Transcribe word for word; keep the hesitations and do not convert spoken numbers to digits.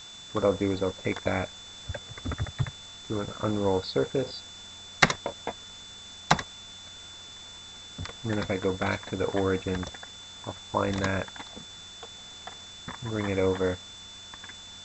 what I'll do is I'll take that to an unroll surface, and then if I go back to the origin, I'll find that, bring it over,